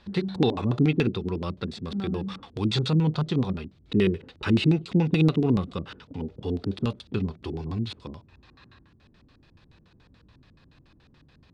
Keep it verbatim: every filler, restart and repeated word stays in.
結構甘く見てるところがあったりしますけど、お医者さんの立場から言って大変基本的なところなんか、この高血圧っていうのはどうなんですか？